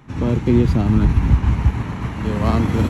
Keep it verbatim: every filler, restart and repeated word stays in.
park है ये सामने, ये वहाँ पे